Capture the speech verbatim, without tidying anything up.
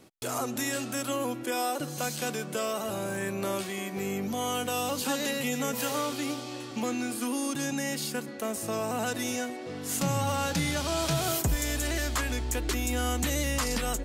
चांदी अंदरों प्यार ता करदा इना भी नी माड़ा छड़ के ना जावी मंजूर ने शर्तां सारियां सारियां तेरे बिन कटियां ने।